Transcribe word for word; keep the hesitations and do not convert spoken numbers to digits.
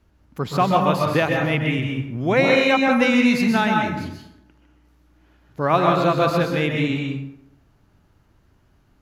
For some of us, death may be way up in the eighties and nineties. For others of us, it may be